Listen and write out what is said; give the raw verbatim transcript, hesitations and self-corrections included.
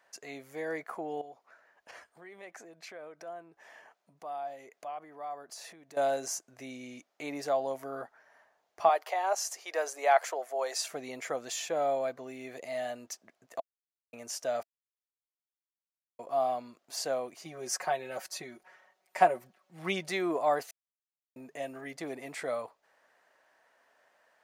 a very cool remix intro done by Bobby Roberts, who does the eighties All Over podcast. He does the actual voice for the intro of the show, I believe, and and stuff. Um, so he was kind enough to kind of redo our theme and redo an intro.